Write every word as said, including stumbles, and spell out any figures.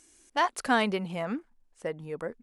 "That's kind in him," said Hubert.